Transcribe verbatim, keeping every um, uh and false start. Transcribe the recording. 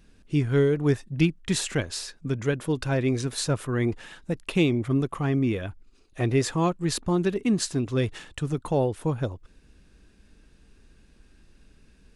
He heard with deep distress the dreadful tidings of suffering that came from the Crimea, and his heart responded instantly to the call for help.